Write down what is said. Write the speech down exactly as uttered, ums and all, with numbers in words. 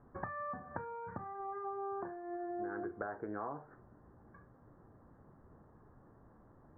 Now I'm just backing off.